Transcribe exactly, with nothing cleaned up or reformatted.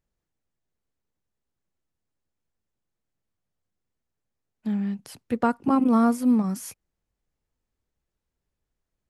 Evet. Bir bakmam lazım mı aslında?